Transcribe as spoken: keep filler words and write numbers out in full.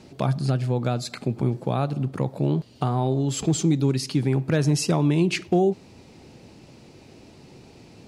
parte dos advogados que compõem o quadro do PROCON, aos consumidores que venham presencialmente ou